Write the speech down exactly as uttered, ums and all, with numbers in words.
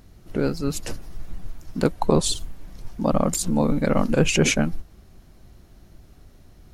To assist the cosmonauts moving around the station.